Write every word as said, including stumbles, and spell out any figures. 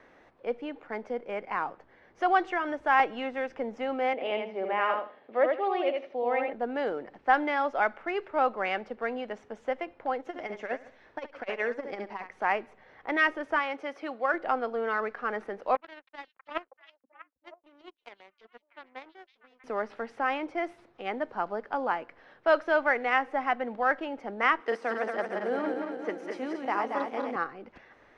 if you printed it out. So once you're on the site, users can zoom in and zoom out, virtually exploring the moon. Thumbnails are pre-programmed to bring you the specific points of interest, like craters and impact sites. A NASA scientist who worked on the Lunar Reconnaissance Orbiter said this unique image is a tremendous resource for scientists and the public alike. Folks over at NASA have been working to map the surface of the moon since two thousand nine.